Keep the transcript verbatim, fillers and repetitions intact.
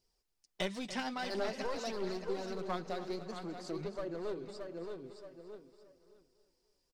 Every time I play, unfortunately, he has an opponent game this week, so he might lose.